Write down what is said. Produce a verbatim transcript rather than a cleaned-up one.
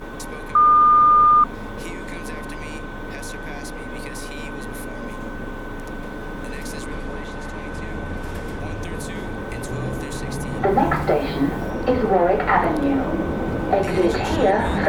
He who comes after me has surpassed me because he was before me. The next is Revelations twenty-two, one through two, and twelve through sixteen. The next station is Warwick Avenue. Exit here